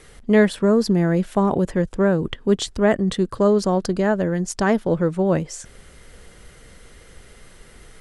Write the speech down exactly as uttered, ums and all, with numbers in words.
Nurse Rosemary fought with her throat, which threatened to close altogether and stifle her voice.